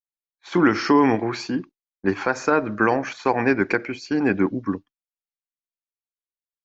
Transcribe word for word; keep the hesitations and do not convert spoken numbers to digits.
Sous le chaume roussi, les façades blanches s'ornaient de capucines et de houblons.